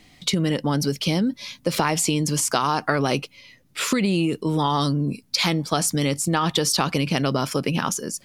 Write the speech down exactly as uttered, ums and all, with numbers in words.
two minute ones with Kim. The five scenes with Scott are like pretty long, ten plus minutes, not just talking to Kendall about flipping houses.